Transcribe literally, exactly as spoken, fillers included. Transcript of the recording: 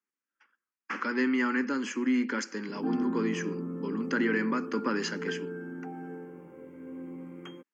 Akademia honetan zuri ikasten lagunduko dizun boluntarioren bat topa dezakezu.